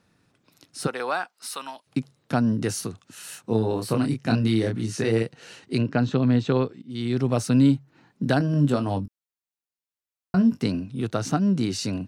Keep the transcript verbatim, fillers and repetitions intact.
それはその一環です。その一環でやびせ印鑑証明書をゆるばすに男女の三点ゆた三ディシン